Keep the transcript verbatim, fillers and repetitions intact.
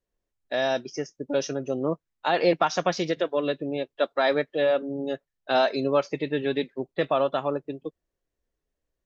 BCS প্রিপারেশনের জন্য। আর এর পাশাপাশি যেটা বললে তুমি, একটা প্রাইভেট ইউনিভার্সিটিতে যদি ঢুকতে পারো তাহলে কিন্তু